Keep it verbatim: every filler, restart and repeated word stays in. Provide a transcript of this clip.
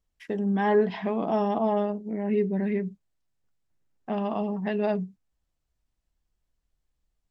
في الملح و- اه اه رهيبة رهيبة. اه اه حلوة أوي.